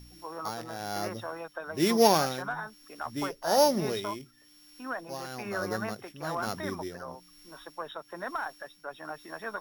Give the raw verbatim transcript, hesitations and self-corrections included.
I have the one, the only, well, I don't know, that much might not be the only. No se puede sostener más esta situación así, ¿no es cierto?